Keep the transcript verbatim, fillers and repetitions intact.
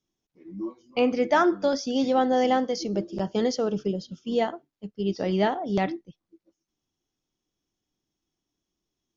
Entretanto, sigue llevando adelante sus investigaciones sobre filosofía, espiritualidad y arte.